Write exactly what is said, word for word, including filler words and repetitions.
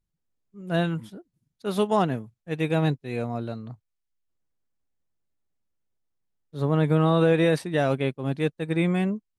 En- se se supone, éticamente, digamos hablando. Se supone que uno debería decir, ya, ok, cometí este crimen,